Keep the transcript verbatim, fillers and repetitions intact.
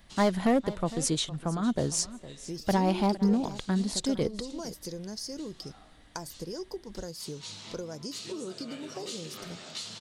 I have heard the proposition from others, but I have not understood it. А стрелку попросил проводить уроки домохозяйства.